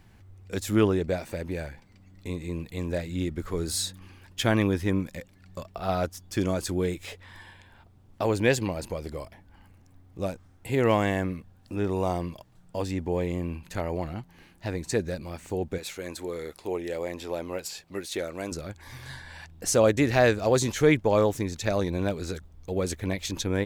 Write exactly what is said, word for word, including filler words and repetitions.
it's really about Fabio in, in, in that year, because training with him uh, two nights a week, I was mesmerised by the guy. Like, here I am, little um, Aussie boy in Tarrawanna. Having said that, my four best friends were Claudio, Angelo, Maurizio, Maurizio and Renzo. So I did have, I was intrigued by all things Italian, and that was a, always a connection to me.